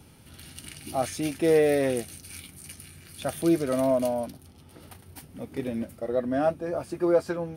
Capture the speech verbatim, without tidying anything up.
Así que ya fui, pero no, no, no quieren cargarme antes. Así que voy a hacer un